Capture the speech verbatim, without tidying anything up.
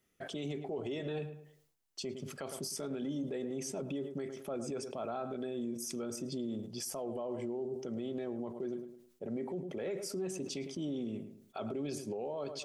quem recorrer, né? Tinha que ficar fuçando ali, daí nem sabia como é que fazia as paradas, né? E esse lance de, de salvar o jogo também, né? Uma coisa... Era meio complexo, né? Você tinha que abrir um slot,